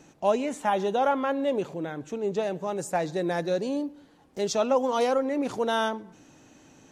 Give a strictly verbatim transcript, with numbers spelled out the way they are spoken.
آیه سجده دارم من نمیخونم، چون اینجا امکان سجده نداریم. انشالله اون آیه رو نمیخونم،